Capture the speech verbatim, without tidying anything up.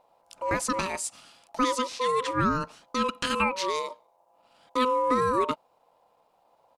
Listeners plays a huge role in energy, in mood,